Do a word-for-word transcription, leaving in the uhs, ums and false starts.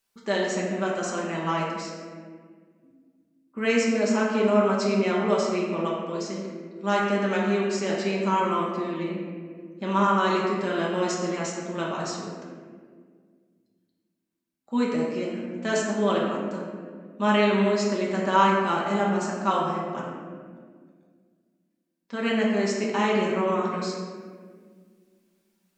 suhteellisen hyvätasoinen laitos. Grace myös haki Norma Jeania ulos viikonloppuisin, laittoi tämän hiuksia Jean Harlown tyyliin ja maalaili tytölle loisteliasta tulevaisuutta. Kuitenkin, tästä huolimatta, Mariel muisteli tätä aikaa elämänsä kauheimpana. Todennäköisesti äidin romahdus